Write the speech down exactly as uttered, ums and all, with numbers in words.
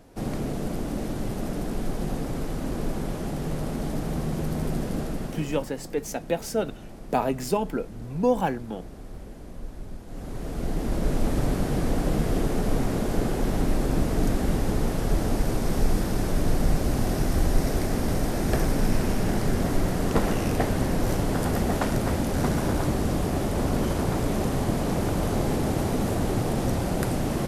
Plusieurs aspects de sa personne, par exemple moralement.